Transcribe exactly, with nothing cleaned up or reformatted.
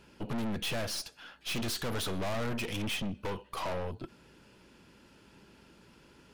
Opening the chest, she discovers a large ancient book called